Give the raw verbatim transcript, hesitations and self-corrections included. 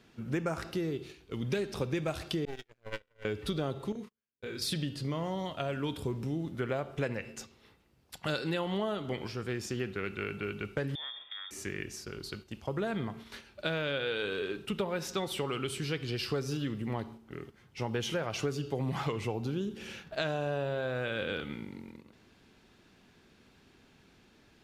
débarquer ou d'être débarqué euh, tout d'un coup, euh, subitement, à l'autre bout de la planète. Euh, néanmoins, bon, je vais essayer de, de, de, de pallier ces, ce, ce petit problème, euh, tout en restant sur le, le sujet que j'ai choisi, ou du moins que Jean Bechler a choisi pour moi aujourd'hui. Euh,